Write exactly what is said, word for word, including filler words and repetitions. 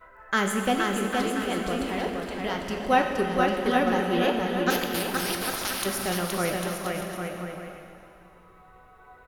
আজিকালি আজিকালি খেলপথাৰত ৰাতিপুৱাৰ ফুটবল খেলৰ বাহিৰে চেষ্টা নকৰে।